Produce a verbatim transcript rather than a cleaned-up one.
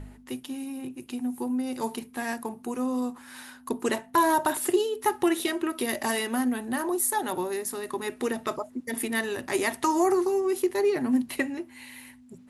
gente que, que no come o que está con puro, con puras papas fritas, por ejemplo, que además no es nada muy sano, porque eso de comer puras papas fritas al final hay harto gordo vegetariano, ¿me entiendes?